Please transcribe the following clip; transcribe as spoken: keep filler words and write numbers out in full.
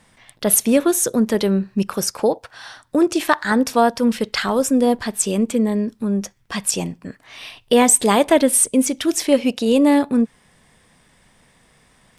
Das Virus unter dem Mikroskop und die Verantwortung für tausende Patientinnen und Patienten. Er ist Leiter des Instituts für Hygiene und